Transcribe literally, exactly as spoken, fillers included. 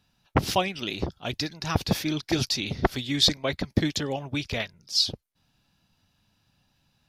Finally, I didn't have to feel guilty for using my computer on weekends.